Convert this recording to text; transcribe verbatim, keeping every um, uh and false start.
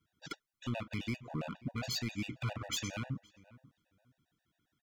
La pel·lícula va seguir promocionant